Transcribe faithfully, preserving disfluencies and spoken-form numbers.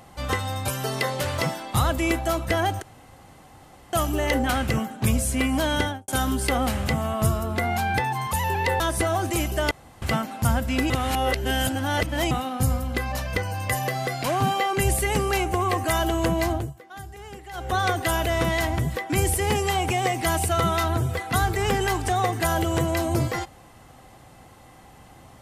आदि तो का तोमले ना दूं मिसिंगा samso asol dita adi kan hatai oh missing me bugalu adi ka pagare missing ege gaso adi luk jo galu